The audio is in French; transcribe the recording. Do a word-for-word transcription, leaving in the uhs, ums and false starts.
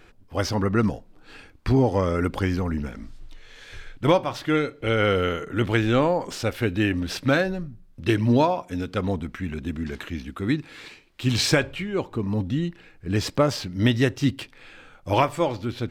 vraisemblablement, pour euh, le président lui-même. D'abord parce que euh, le président, ça fait des semaines, des mois, et notamment depuis le début de la crise du Covid, qu'il sature, comme on dit, l'espace médiatique. Or, à force de